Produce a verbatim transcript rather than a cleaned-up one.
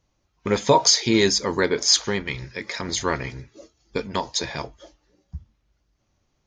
When a fox hears a rabbit screaming it comes running, but not to help.